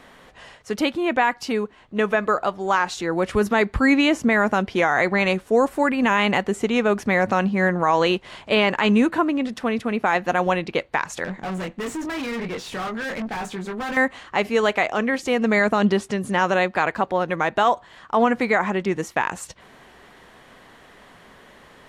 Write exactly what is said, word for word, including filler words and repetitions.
So taking it back to November of last year, which was my previous marathon P R, I ran a four forty-nine at the City of Oaks Marathon here in Raleigh, and I knew coming into twenty twenty-five that I wanted to get faster. I was like, this is my year to get stronger and faster as a runner. I feel like I understand the marathon distance now that I've got a couple under my belt. I want to figure out how to do this fast.